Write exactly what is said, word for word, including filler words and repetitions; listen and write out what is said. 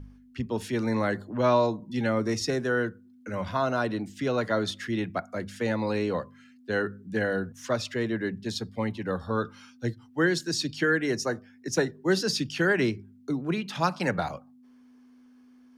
people feeling like, well, you know, they say they're, you know, Hannah, I didn't feel like I was treated by, like family, or they're they're frustrated or disappointed or hurt. Like, where's the security? It's like, it's like, where's the security? What are you talking about?